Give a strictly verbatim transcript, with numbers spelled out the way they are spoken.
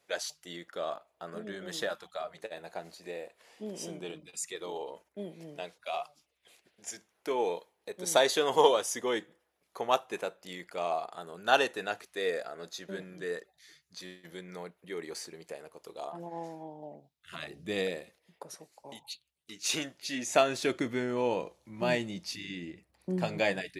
らしっていうか、あのルームシェアとかみたいな感じで住んでるんですけど、なんかずっと、えっと、最初の方はすごい困ってたっていうか、あの慣れてなくて、あの自分で自分の料理をするみたいなことが、はい、でいちにちさんしょくぶんを毎日考えないと